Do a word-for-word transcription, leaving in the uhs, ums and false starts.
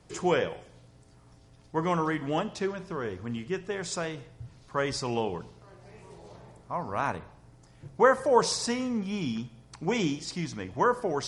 twelve. We're going to read one, two, and three. When you get there, say, praise the Lord. All righty. Wherefore sing ye, we, excuse me, wherefore